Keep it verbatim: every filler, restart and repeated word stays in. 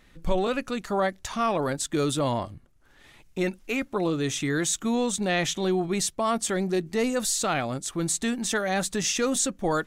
Politically correct tolerance goes on. In April of this year, schools nationally will be sponsoring the Day of Silence when students are asked to show support